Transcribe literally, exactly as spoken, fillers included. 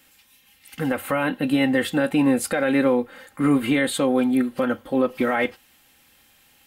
In the front, again, there's nothing. It's got a little groove here, so when you want to pull up your iPad,